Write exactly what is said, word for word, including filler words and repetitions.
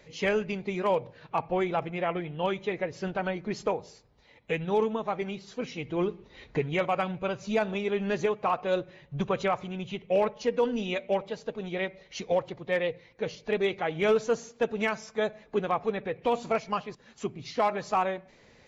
cel dintâi rod, apoi la venirea lui noi, cei care sunt a lui Hristos. În urmă va veni sfârșitul, când El va da împărăția în mâinile lui Dumnezeu Tatăl, după ce va fi nimicit orice domnie, orice stăpânire și orice putere, căci trebuie ca El să stăpânească până va pune pe toți vrăjmașii sub picioarele sale.